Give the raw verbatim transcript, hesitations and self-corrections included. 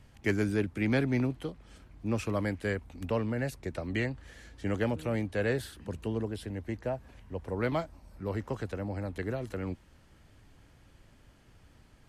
que desde el primer minuto, no solamente dólmenes, que también, sino que ha mostrado interés por todo lo que significa los problemas lógicos que tenemos en Antequera al tener un